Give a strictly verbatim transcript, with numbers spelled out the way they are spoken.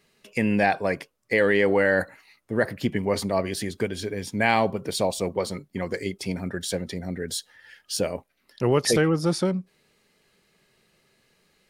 in that like area where the record keeping wasn't obviously as good as it is now, but this also wasn't, you know, the eighteen hundreds, seventeen hundreds. So, and what state was this in?